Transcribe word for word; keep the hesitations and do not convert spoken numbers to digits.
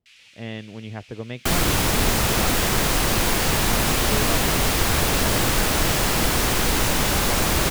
And when you have to go make